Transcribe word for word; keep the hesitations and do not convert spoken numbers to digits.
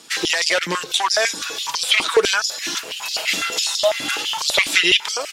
Il y a également Colin. Bonsoir Colin. Bonsoir Philippe.